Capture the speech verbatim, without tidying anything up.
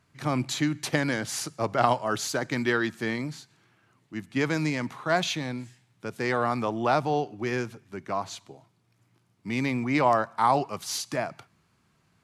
become too tennis about our secondary things. We've given the impression that they are on the level with the gospel, meaning we are out of step